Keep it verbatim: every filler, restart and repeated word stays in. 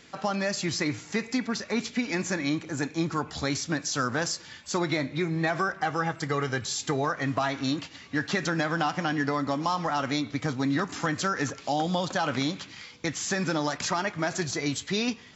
Up on this, you save fifty percent. H P Instant Ink is an ink replacement service. So again, you never ever have to go to the store and buy ink. Your kids are never knocking on your door and going, Mom, we're out of ink, because when your printer is almost out of ink, it sends an electronic message to H P.